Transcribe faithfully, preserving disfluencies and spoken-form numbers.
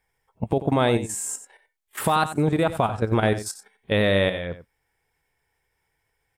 um pouco mais fácil, não diria fáceis, mas é,